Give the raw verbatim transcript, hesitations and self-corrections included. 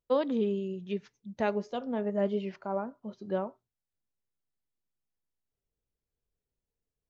De, de tá gostando, na verdade, de ficar lá, em Portugal?